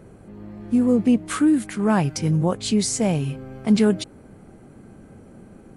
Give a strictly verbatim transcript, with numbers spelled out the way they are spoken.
You will be proved right in what you say, and your